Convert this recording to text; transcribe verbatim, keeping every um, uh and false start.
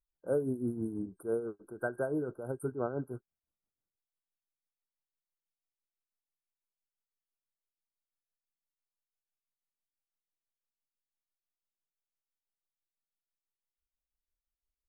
Ey, ¿y qué, qué tal te ha ido? ¿Qué has hecho últimamente?